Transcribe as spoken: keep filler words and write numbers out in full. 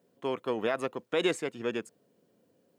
autorkou viac ako päťdesiat vedeckých